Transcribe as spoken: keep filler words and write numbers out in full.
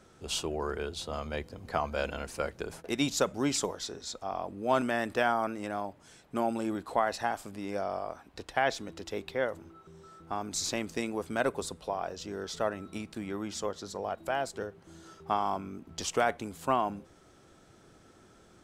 the S O R is uh, make them combat ineffective. It eats up resources. Uh, one man down, you know, normally requires half of the uh, detachment to take care of them. Um, it's the same thing with medical supplies. You're starting to eat through your resources a lot faster, um, distracting from